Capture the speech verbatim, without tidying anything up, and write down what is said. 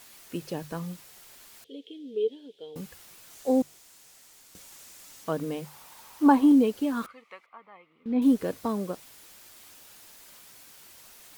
پی چاہتا ہوں، لیکن میرا اکاؤنٹ او اور میں مہینے کے آخر تک ادائیگی نہیں کر پاؤں گا۔